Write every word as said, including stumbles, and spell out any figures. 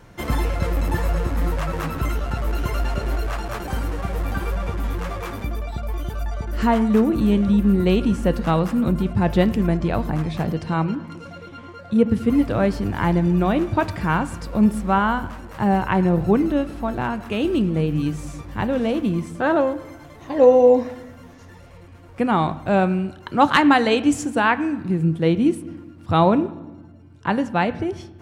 Hallo ihr lieben Ladies da draußen und die paar Gentlemen, die auch eingeschaltet haben. Ihr befindet euch in einem neuen Podcast und zwar äh, eine Runde voller Gaming-Ladies. Hallo Ladies. Hallo. Hallo. Genau, ähm, noch einmal Ladies zu sagen, wir sind Ladies, Frauen, alles weiblich.